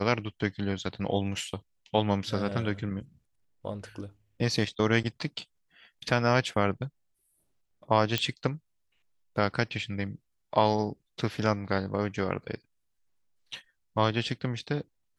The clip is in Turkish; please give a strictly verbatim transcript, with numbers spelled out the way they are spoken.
kadar dut dökülüyor zaten olmuşsa. Olmamışsa zaten He, dökülmüyor. mantıklı. Neyse işte oraya gittik. Bir tane ağaç vardı. Ağaca çıktım. Daha kaç yaşındayım? Altı falan galiba o civardaydı. Ağaca çıktım işte.